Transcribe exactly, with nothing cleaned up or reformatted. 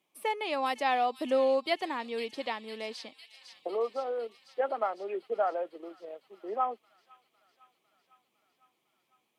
ဆက်နေရောကကြတော့ဘလို့ပြဿနာမျိုးတွေဖြစ်တာမျိုးလဲရှင်ဘလို့ပြဿနာမျိုးတွေဖြစ်တာလဲဆိုလို့ရှိရင်ခု၄ထောင်